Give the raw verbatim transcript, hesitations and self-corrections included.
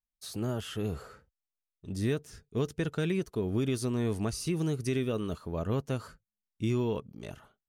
«С наших...» Дед отпер калитку, вырезанную в массивных деревянных воротах, и обмер.